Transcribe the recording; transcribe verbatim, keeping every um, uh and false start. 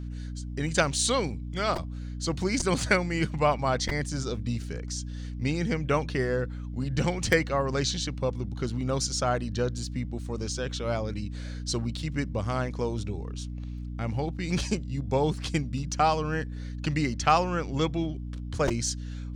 anytime soon. No. So please don't tell me about my chances of defects. Me and him don't care. We don't take our relationship public because we know society judges people for their sexuality, so we keep it behind closed doors. I'm hoping you both can be tolerant, can be a tolerant, liberal place